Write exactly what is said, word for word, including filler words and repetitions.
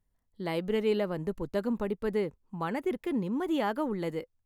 லைப்ரரில வந்து புத்தகம் படிப்பது மனதிற்கு நிம்மதியாக உள்ளது.